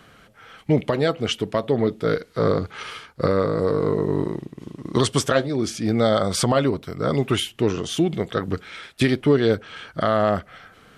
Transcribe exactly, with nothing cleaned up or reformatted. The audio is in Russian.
Ну, понятно, что потом это э, э, распространилось и на самолеты, да, ну, то есть тоже судно, как бы территория... Э,